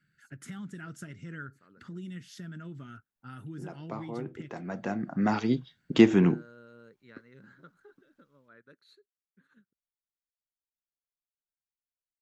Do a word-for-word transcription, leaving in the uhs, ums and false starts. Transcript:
a talented outside hitter, Polina Shemenova, uh, who is an all-region pick. La parole est à Madame Marie Guévenoux.